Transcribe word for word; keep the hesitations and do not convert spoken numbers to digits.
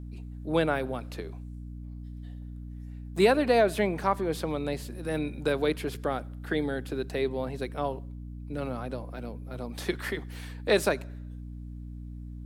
when I want to. The other day I was drinking coffee with someone. They then the waitress brought creamer to the table, and he's like, "Oh, no, no, I don't, I don't, I don't do creamer." It's like,